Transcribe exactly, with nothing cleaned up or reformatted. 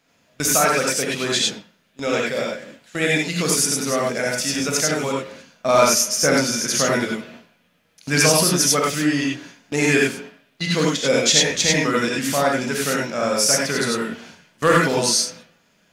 besides like speculation. You know, like uh, creating ecosystems around N F Ts. That's kind of what uh, Stems is, is trying to do. There's also this Web three native eco uh, cha chamber that you find in different uh, sectors or verticals